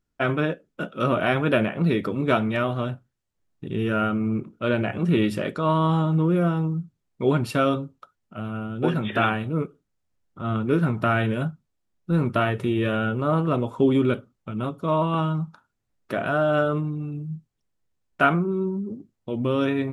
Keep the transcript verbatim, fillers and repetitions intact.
An với ở Hội An với Đà Nẵng thì cũng gần nhau thôi. Thì um, ở Đà Nẵng thì sẽ có núi uh, Ngũ Hành Sơn, uh, núi Ủa Thần vậy hả? Tài, núi, uh, núi Thần Tài nữa. Núi Thần Tài thì uh, nó là một khu du lịch và nó có cả um, tắm hồ bơi,